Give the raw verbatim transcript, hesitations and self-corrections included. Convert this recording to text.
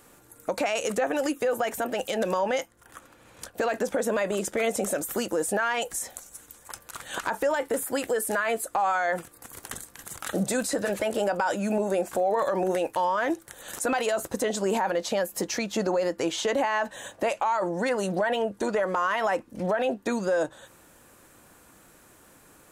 Okay, it definitely feels like something in the moment. I feel like this person might be experiencing some sleepless nights. I feel like the sleepless nights are due to them thinking about you moving forward or moving on. Somebody else potentially having a chance to treat you the way that they should have. They are really running through their mind, like running through the